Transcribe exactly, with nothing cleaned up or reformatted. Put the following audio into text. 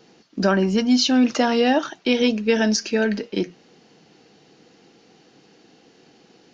Dans les éditions ultérieures, Erik Werenskiold et